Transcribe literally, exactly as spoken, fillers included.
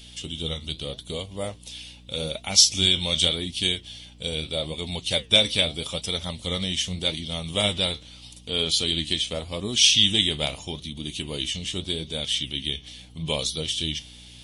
شدی دارن به دادگاه و اصل ماجرایی که در واقع مکدر کرده خاطر همکاران ایشون در ایران و در سایر کشورها رو شیوه برخوردی بوده که با ایشون شده در شیوه بازداشت ایشون.